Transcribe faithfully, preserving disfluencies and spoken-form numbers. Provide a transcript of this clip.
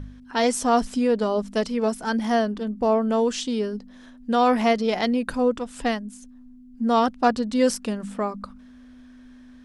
I saw Theodulf that he was unhelmed and bore no shield, nor had he any coat of fence, naught but a deerskin frock.